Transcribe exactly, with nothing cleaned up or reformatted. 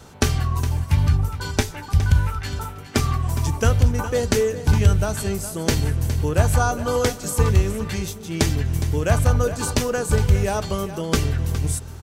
De tanto me perder, de andar sem sono, por essa noite sem nenhum destino, por essa noite escura sem que abandono.